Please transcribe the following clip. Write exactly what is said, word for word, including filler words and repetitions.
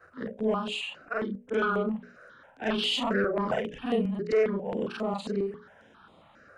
I blush, I burn, I shudder while I pen the damnable atrocity.